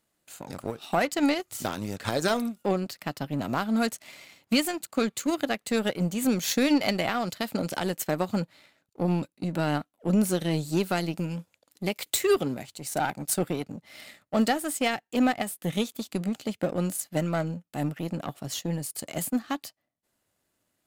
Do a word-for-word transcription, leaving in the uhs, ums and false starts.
Jawohl. Heute mit Daniel Kaiser und Katharina Marenholz. Wir sind Kulturredakteure in diesem schönen N D R und treffen uns alle zwei Wochen, um über unsere jeweiligen Lektüren, möchte ich sagen, zu reden. Und das ist ja immer erst richtig gemütlich bei uns, wenn man beim Reden auch was Schönes zu essen hat.